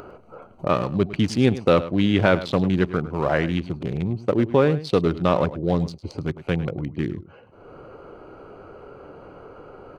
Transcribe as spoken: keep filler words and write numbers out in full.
Um, with P C and stuff, we have so many different varieties of games that we play, so there's not like one specific thing that we do.